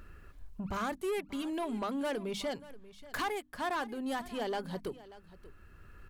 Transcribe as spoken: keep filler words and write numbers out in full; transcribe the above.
ભારતીય ટીમનું મંગળ મિશન ખરેખર આ દુનિયાથી અલગ હતું.